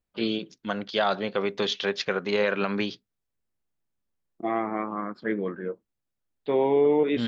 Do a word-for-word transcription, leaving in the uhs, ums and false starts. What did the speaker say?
कि मन किया आदमी कभी तो स्ट्रेच कर दिया यार लंबी। हाँ हाँ हाँ, सही बोल रही हो। तो